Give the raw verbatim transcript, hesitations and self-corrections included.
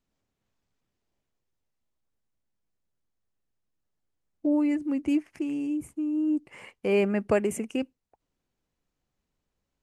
Uy, es muy difícil. Eh, me parece que